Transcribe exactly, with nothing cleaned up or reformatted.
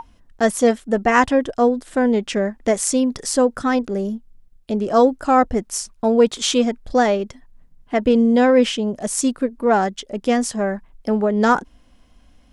as if the battered old furniture that seemed so kindly, and the old carpets on which she had played, had been nourishing a secret grudge against her and were not